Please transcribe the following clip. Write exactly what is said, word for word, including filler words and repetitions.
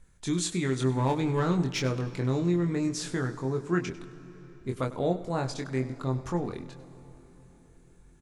Two spheres revolving around each other can only remain spherical if rigid. If at all plastic, they become prolate.